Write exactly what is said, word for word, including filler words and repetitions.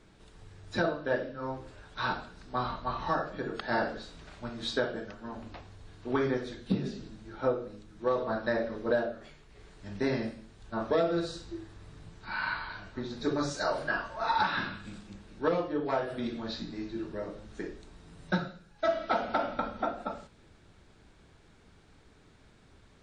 Tell them that, you know, I, my, my heart pitter-patters when you step in the room. The way that you kiss me, you hug me, you rub my neck or whatever. And then, now brothers, ah, I'm preaching to myself now. Ah, rub your wife's feet when she needs you to rub them feet.